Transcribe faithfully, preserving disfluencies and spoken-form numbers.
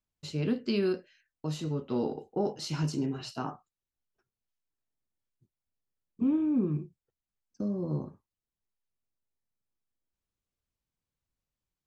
教えるっていうお仕事をし始めました。うん。そう。